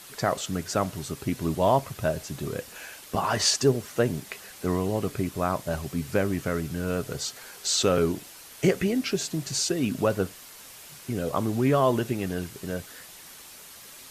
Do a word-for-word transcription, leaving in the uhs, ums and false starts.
picked out some examples of people who are prepared to do it, but I still think there are a lot of people out there who'll be very, very nervous. So it'd be interesting to see whether, you know, I mean, we are living in a in a